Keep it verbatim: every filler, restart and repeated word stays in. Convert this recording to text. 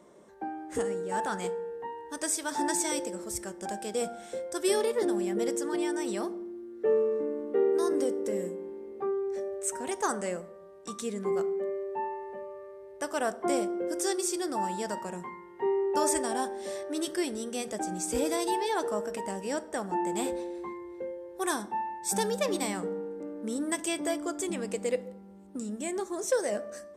やだね。私は話し相手が欲しかっただけで、飛び降りるのをやめるつもりはないよ。なんでって、疲れたんだよ、生きるのが。だからって普通に死ぬのは嫌だから、どうせなら醜い人間たちに盛大に迷惑をかけてあげようって思ってね。ほら、下見てみなよ。みんな携帯こっちに向けてる。人間の本性だよ。